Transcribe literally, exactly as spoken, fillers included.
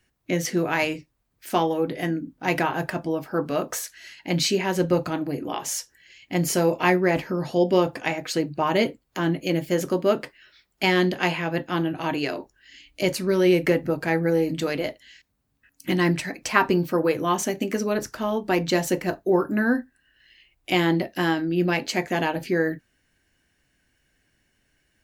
is who I followed, and I got a couple of her books, and she has a book on weight loss. And so I read her whole book. I actually bought it on in a physical book, and I have it on an audio. It's really a good book. I really enjoyed it. And I'm tra- Tapping for Weight Loss, I think is what it's called, by Jessica Ortner. And um, you might check that out if you're